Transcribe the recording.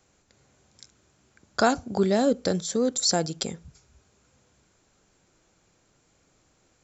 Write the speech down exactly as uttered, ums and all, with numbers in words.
как гуляют танцуют в садике